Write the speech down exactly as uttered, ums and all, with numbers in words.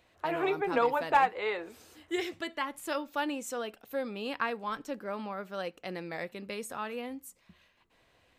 I, I don't know, even know what fetting. that is. Yeah, but that's so funny. So, like, for me, I want to grow more of, like, an American-based audience.